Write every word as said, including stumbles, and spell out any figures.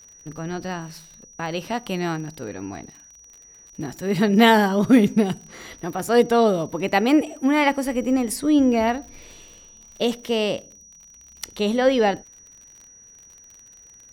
con otras parejas que no, no estuvieron buenas. No estuvieron nada buenas. Nos pasó de todo. Porque también una de las cosas que tiene el swinger es que, que es lo divertido.